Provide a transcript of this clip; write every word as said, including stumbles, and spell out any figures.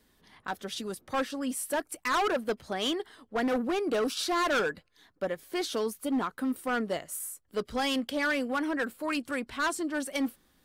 after she was partially sucked out of the plane when a window shattered, but officials did not confirm this. The plane, carrying one hundred forty-three passengers and